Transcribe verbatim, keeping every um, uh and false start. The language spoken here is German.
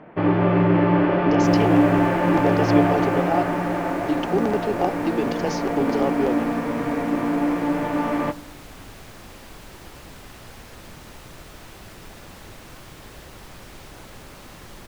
Das Thema, über das wir heute beraten, liegt unmittelbar im Interesse unserer Bürger.